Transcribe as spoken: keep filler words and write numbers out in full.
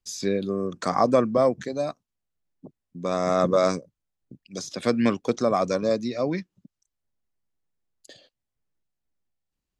بس ال- كعضل بقى وكده، ب- ب- بستفاد من الكتلة العضلية دي قوي.